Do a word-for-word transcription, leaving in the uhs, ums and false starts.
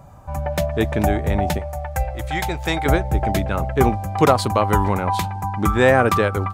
It can do anything. If you can think of it, it can be done. It'll put us above everyone else. Without a doubt, it'll